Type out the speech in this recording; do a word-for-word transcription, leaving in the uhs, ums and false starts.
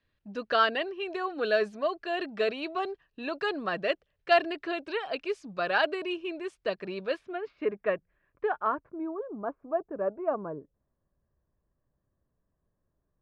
دکانن ہٕنٛدیو ملٲزمو کٔر غریبن لوٗکن مدد کرنہٕ خٲطرٕ أکس برادری ہٕنٛدس تقریبس منٛز شرکت تہٕ اتھ میول مثبت ردعمل۔